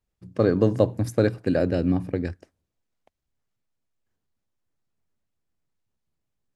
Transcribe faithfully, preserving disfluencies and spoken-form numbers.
بالطريقة بالضبط نفس طريقة الإعداد ما فرقت.